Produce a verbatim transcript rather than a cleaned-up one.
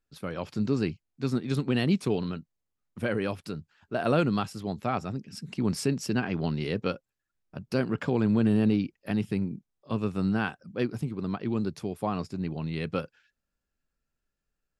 very often, does he? He doesn't he doesn't win any tournament very often, let alone a Masters one thousand. I think, I think he won Cincinnati one year, but I don't recall him winning any anything other than that. I think he won the he won the Tour Finals, didn't he, one year? But